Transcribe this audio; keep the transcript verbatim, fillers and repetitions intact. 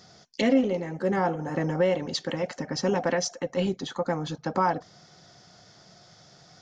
Eriline on kõnealune renoveerimisprojekt aga sellepärast, et ehituskogemuseta paar